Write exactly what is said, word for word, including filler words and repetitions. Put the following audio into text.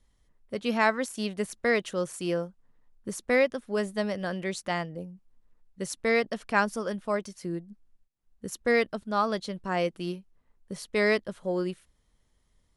that you have received the spiritual seal, the spirit of wisdom and understanding, the spirit of counsel and fortitude, the spirit of knowledge and piety, the spirit of holy